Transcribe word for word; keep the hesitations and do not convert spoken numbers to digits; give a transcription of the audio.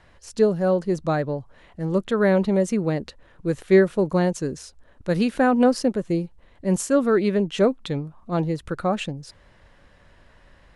still held his Bible, and looked around him as he went, with fearful glances. But he found no sympathy, and Silver even joked him on his precautions.